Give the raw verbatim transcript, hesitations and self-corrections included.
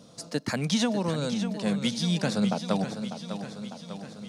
단기적으로는 그냥 위기가 저는 맞다고 봅니다.